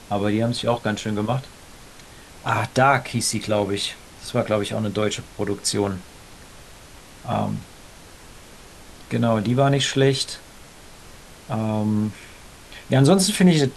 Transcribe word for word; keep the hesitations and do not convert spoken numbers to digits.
Aber die haben sich auch ganz schön gemacht. Ah, Dark hieß sie, glaube ich. Das war, glaube ich, auch eine deutsche Produktion. Ähm, genau, die war nicht schlecht. Ähm, ja, ansonsten finde ich